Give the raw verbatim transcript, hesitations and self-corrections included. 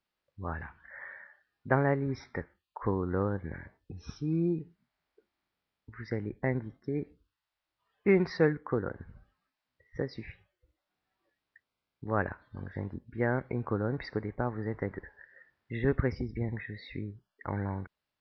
Voilà. Dans la liste colonne ici, vous allez indiquer une seule colonne. Ça suffit. Voilà, donc j'indique bien une colonne puisqu'au départ vous êtes à deux. Je précise bien que je suis en langue